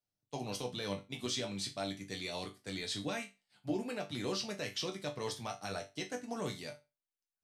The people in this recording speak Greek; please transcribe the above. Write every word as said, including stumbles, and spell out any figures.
το γνωστό πλέον nicosia municipality τελεία org τελεία c y, μπορούμε να πληρώσουμε τα εξώδικα πρόστιμα αλλά και τα τιμολόγια.